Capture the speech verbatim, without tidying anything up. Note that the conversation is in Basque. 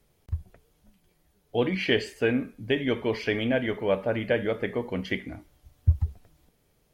Horixe zen Derioko seminarioko atarira joateko kontsigna.